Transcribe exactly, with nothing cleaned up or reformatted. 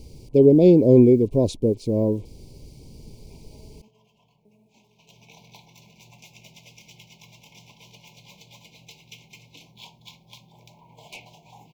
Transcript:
there remain only the prospects of